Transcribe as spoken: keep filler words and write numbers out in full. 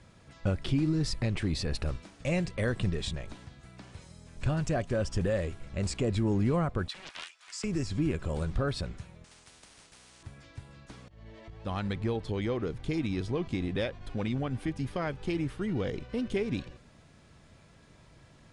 a keyless entry system, and air conditioning. Contact us today and schedule your opportunity to see this vehicle in person. Don McGill Toyota of Katy is located at twenty-one fifty-five Katy Freeway in Katy.